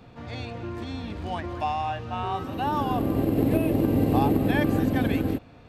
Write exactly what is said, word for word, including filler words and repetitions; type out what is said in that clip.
eighteen point five miles an hour. Good. Up next is going to be